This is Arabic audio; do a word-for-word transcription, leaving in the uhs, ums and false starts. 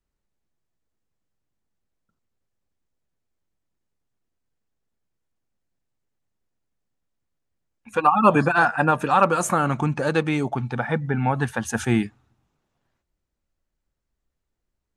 في العربي بقى، انا في العربي اصلا انا كنت ادبي وكنت بحب المواد الفلسفيه.